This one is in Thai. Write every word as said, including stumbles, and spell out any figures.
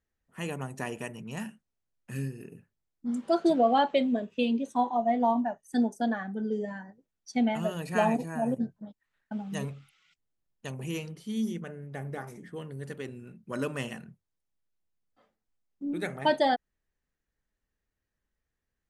ให้กำลังใจกันอย่างเงี้ยเอออืมก็คือแบบว่าเป็นเหมือนเพลงที่เขาเอาไว้ร้องแบบสนุกสนานบนเรือใช่ไหมเออแบบใช่ร้องใช่ร้องเล่นอะไรทำนองนี้อย่างอย่างเพลงที่มันดังๆอยู่ช่วงหนึ่งก็จะเป็นว o ลเลอร์แมนอืมรู้จักไหม เขาจะ